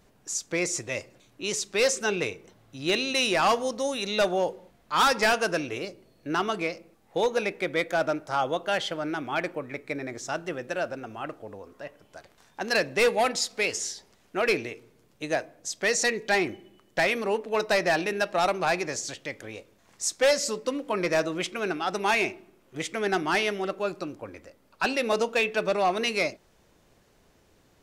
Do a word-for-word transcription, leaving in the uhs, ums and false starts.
Space ಇದೆ. ಈ ಸ್ಪೇಸ್ನಲ್ಲಿ ಎಲ್ಲಿ ಯಾವುದೂ ಇಲ್ಲವೋ ಆ ಜಾಗದಲ್ಲಿ ನಮಗೆ ಹೋಗಲಿಕ್ಕೆ ಬೇಕಾದಂತಹ ಅವಕಾಶವನ್ನು ಮಾಡಿಕೊಡಲಿಕ್ಕೆ ನಿನಗೆ ಸಾಧ್ಯವಿದ್ದರೆ ಅದನ್ನು ಮಾಡಿಕೊಡು ಅಂತ ಹೇಳ್ತಾರೆ. ಅಂದರೆ ದೇ ವಾಂಟ್ ಸ್ಪೇಸ್. ನೋಡಿ ಇಲ್ಲಿ ಈಗ ಸ್ಪೇಸ್ ಆ್ಯಂಡ್ ಟೈಮ್, ಟೈಮ್ ರೂಪುಗೊಳ್ತಾ ಇದೆ, ಅಲ್ಲಿಂದ ಪ್ರಾರಂಭ ಆಗಿದೆ ಸೃಷ್ಟಿ ಕ್ರಿಯೆ. ಸ್ಪೇಸು ತುಂಬಿಕೊಂಡಿದೆ, ಅದು ವಿಷ್ಣುವಿನ, ಅದು ಮಾಯೆ, ವಿಷ್ಣುವಿನ ಮಾಯೆಯ ಮೂಲಕವಾಗಿ ತುಂಬಿಕೊಂಡಿದೆ. ಅಲ್ಲಿ ಮಧುಕೈಟಭರು ಅವನಿಗೆ